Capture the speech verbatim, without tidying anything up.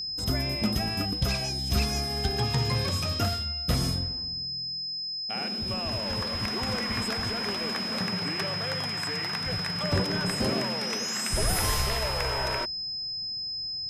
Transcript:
And now, ladies and gentlemen, the amazing Ernesto.